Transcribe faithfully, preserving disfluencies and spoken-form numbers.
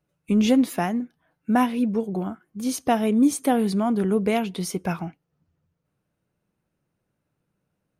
Une jeune femme, Marie Bourgoin, disparaît mystérieusement de l'auberge de ses parents.